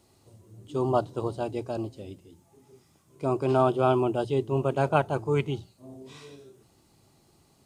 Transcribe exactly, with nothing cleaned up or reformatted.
ਜੋ ਮਦਦ ਹੋ ਸਕਦੀ ਹੈ ਕਰਨੀ ਚਾਹੀਦੀ ਹੈ, ਕਿਉਂਕਿ ਨੌਜਵਾਨ ਮੁੰਡਾ ਸੀ, ਇਦੋਂ ਵੱਡਾ ਘਾਟਾ ਕੋਈ ਨਹੀਂ।